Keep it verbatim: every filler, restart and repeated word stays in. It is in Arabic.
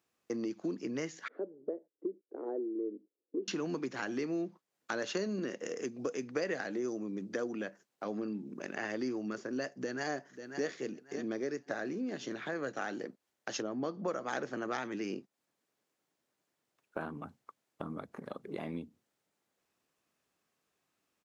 ان يكون الناس حابه تتعلم، مش اللي هم بيتعلموا علشان اجباري عليهم من الدوله او من من اهاليهم مثلا. لا، ده انا داخل المجال التعليمي عشان حابب اتعلم، عشان لما اكبر ابقى عارف انا بعمل ايه. فاهمك فاهمك يعني